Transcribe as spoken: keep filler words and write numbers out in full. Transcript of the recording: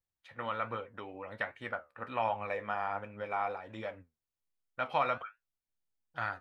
ชนวนระเบิดดูหลังจากที่แบบทดลองอะไรมาเป็นเวลาหลายเดือนแล้วพอระเบิดอ่า